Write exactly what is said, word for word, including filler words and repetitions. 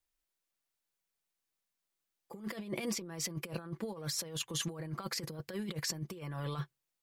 Kun kävin ensimmäisen kerran Puolassa joskus vuoden kaksituhattayhdeksän tienoilla,